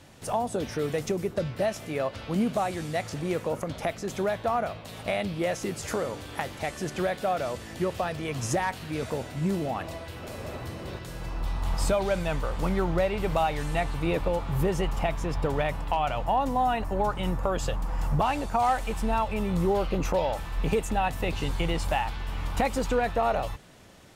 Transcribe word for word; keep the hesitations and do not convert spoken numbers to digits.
It's also true that you'll get the best deal when you buy your next vehicle from Texas Direct Auto. And yes, it's true. At Texas Direct Auto, you'll find the exact vehicle you want. So remember, when you're ready to buy your next vehicle, visit Texas Direct Auto, online or in person. Buying a car, it's now in your control. It's not fiction, it is fact. Texas Direct Auto.